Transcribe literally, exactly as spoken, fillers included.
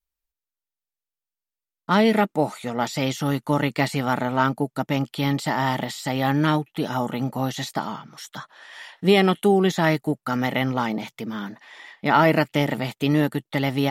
Aira Pohjola seisoi korikäsivarrellaan kukkapenkkiensä ääressä ja nautti aurinkoisesta aamusta. Vieno tuuli sai kukkameren lainehtimaan, ja Aira tervehti nyökytteleviä